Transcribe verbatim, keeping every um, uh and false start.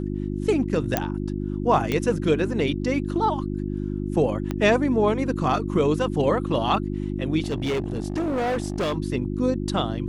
Think of that. Why, it's as good as an eight-day clock. For every morning the cock crows at four o'clock, and we shall be able to stir our stumps in good time